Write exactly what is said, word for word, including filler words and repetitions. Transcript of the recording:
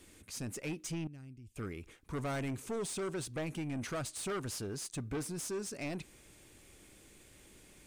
since eighteen ninety-three, providing full-service banking and trust services to businesses and